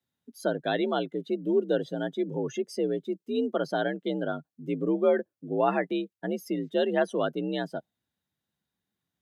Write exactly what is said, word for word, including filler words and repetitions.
सरकारी मालकेची दूरदर्शनाची भौशीक सेवेची तीन प्रसारण केंद्रां दिब्रुगड, गुवाहाटी आनी सिलचर ह्या सुवातींनी आसात.